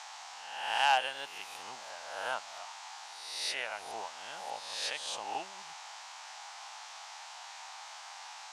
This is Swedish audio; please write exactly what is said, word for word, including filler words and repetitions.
Ärendet är kronan ända. Sedan konungen åt sex ombord